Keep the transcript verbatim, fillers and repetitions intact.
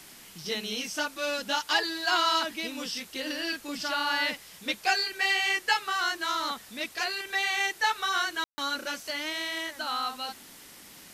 यानी सब दा अल्लाह की मुश्किल कुशाए मिकल में दमाना मिकल में दमाना रसे दावत